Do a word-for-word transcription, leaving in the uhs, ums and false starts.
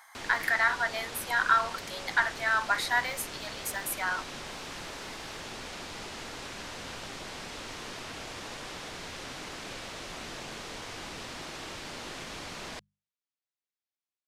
Alcaraz Valencia, Agustín Arteaga Pallares y el licenciado.